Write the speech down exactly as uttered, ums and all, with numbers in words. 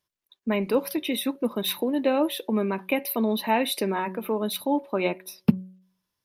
Mijn dochtertje zoekt nog een schoenendoos om een maquette van ons huis te maken voor een schoolproject.